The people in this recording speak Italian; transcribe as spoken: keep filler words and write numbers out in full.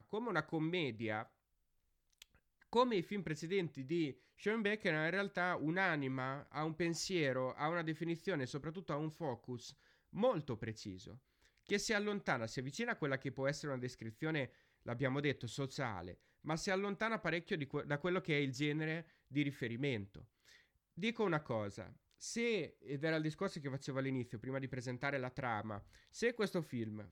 come una commedia, come i film precedenti di Schoenbeker, in realtà un'anima, ha un pensiero, ha una definizione e soprattutto ha un focus molto preciso, che si allontana, si avvicina a quella che può essere una descrizione, l'abbiamo detto, sociale, ma si allontana parecchio di que- da quello che è il genere di riferimento. Dico una cosa, se, ed era il discorso che facevo all'inizio, prima di presentare la trama, se questo film